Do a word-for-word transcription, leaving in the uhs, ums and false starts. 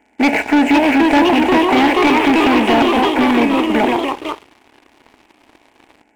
L'explosion jeta contre terre quelques soldats portant les blancs.